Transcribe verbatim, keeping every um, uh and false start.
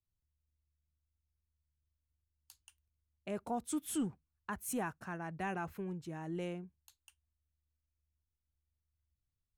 Ẹ̀kọ tútù àti àkàrà dára fún oúnjẹ alẹ́.